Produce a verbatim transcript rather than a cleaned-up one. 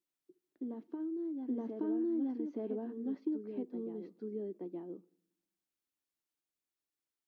La fauna de la reserva, la fauna de la reserva no ha sido objeto de un estudio detallado.